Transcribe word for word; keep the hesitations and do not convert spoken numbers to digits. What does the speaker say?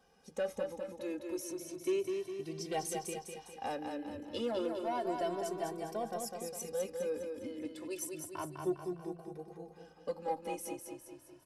qui t'offre beaucoup de possibilités et de diversité. Euh, et on le voit notamment ces derniers temps parce que c'est vrai que le tourisme a beaucoup, beaucoup, beaucoup augmenté ces,